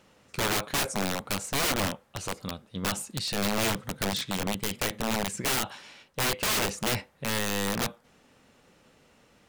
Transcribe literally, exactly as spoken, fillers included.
今日はくがつのようか水曜日の朝となっています。一緒にニューヨークの株式市場を見ていきたいと思うんですが、えー、今日はですね、えーま、